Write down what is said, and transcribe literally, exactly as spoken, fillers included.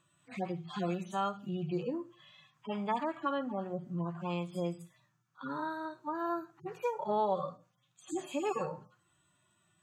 try to tell yourself you do. Another common one with my clients is, uh, well, I'm too old. So too.